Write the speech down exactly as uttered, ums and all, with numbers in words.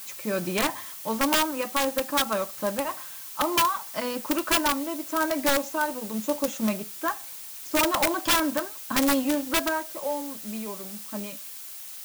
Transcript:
çıkıyor diye. O zaman yapay zeka da yok tabii. Ama e, kuru kalemle bir tane görsel buldum. Çok hoşuma gitti. Sonra onu kendim hani yüzde belki on bir yorum hani